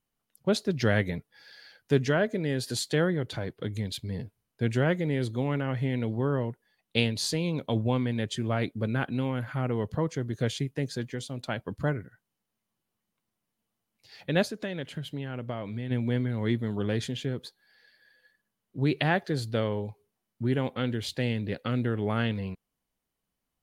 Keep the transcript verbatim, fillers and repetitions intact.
What's the dragon? The dragon is the stereotype against men. The dragon is going out here in the world and seeing a woman that you like, but not knowing how to approach her because she thinks that you're some type of predator. And that's the thing that trips me out about men and women, or even relationships. We act as though we don't understand the underlining